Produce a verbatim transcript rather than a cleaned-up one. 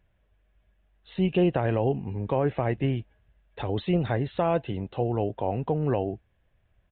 司機大佬唔該快啲，頭先喺沙田吐露港公路